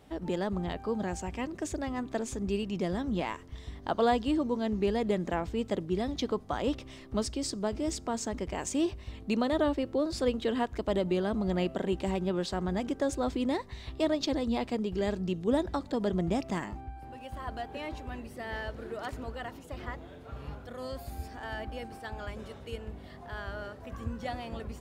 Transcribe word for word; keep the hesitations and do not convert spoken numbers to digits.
Bella mengaku merasakan kesenangan tersendiri di dalamnya. Apalagi hubungan Bella dan Raffi terbilang cukup baik meski sebagai sepasang kekasih, di mana Raffi pun sering curhat kepada Bella mengenai pernikahannya bersama Nagita Slavina yang rencananya akan digelar di bulan Oktober mendatang. Sebagai sahabatnya cuma bisa berdoa semoga Raffi sehat, terus uh, dia bisa ngelanjutin uh, ke jenjang yang lebih